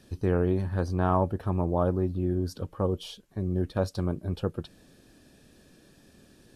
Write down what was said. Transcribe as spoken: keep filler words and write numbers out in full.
theory has now become a widely used approach in New Testament interpretation.